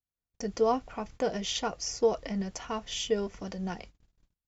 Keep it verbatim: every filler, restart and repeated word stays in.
the dwarf crafted a sharp sword and a tough shield for the knight